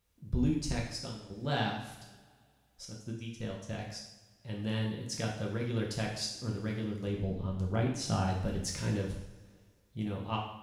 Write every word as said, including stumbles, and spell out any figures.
blue text on the left, so that's the detail text, and then it's got the regular text or the regular label on the right side, but it's kind of, you know, up